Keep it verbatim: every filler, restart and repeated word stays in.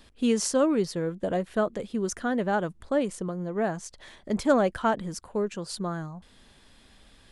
He is so reserved that I felt that he was kind of out of place among the rest, until I caught his cordial smile.